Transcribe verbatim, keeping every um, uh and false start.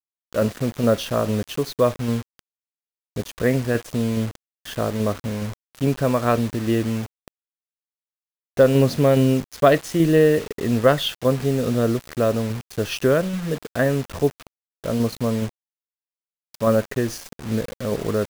dann fünfhundert Schaden mit Schusswaffen, mit Sprengsätzen Schaden machen, Teamkameraden beleben. Dann muss man zwei Ziele in Rush, Frontlinie unter Luftladung zerstören mit einem Trupp. Dann muss man zweihundert Kills mit, äh, oder